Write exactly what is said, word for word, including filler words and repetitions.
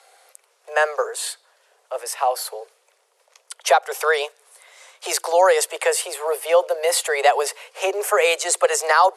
members of his household. Chapter three, he's glorious because he's revealed the mystery that was hidden for ages but is now